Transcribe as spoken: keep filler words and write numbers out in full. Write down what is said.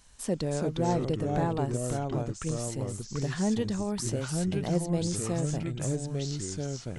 Sadr arrived at the palace of the princess with a hundred horses and as many servants.